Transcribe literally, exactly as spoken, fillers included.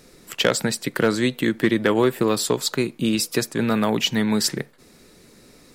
в частности к развитию передовой философской и естественно-научной мысли.